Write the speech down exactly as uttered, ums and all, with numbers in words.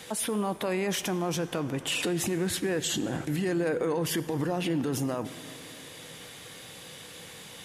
No to jeszcze może to być. To jest niebezpieczne. Wiele osób obrażeń doznało.